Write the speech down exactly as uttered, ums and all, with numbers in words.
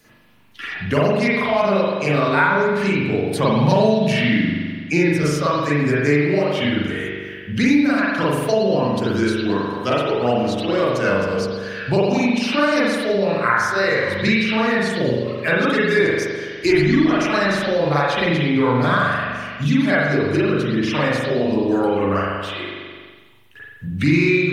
Don't get caught up in allowing people to mold you into something that they want you to be. Be not conformed to this world. That's what Romans twelve tells us. But we transform ourselves. Be transformed. And look at this. If you are transformed by changing your mind, you have the ability to transform the world around you. Be